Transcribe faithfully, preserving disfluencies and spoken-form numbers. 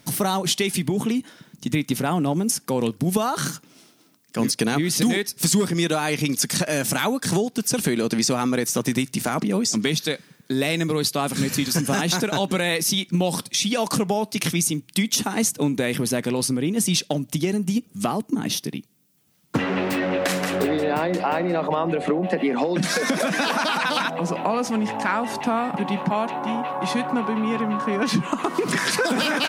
Frau Steffi Buchli, die dritte Frau namens Carole Bouvard. Ganz genau. Du, nicht. Versuchen wir da eigentlich eine Frauenquote zu erfüllen? Oder wieso haben wir jetzt da die dritte Frau bei uns? Am besten lehnen wir uns da einfach nicht aus dem Fenster. Aber äh, sie macht Skiakrobatik, wie es im Deutsch heisst. Und äh, ich würde sagen, hören wir rein. Sie ist amtierende Weltmeisterin. Eine, eine nach dem anderen Front hat ihr Holz. Also alles, was ich gekauft habe für die Party, ist heute noch bei mir im Kühlschrank.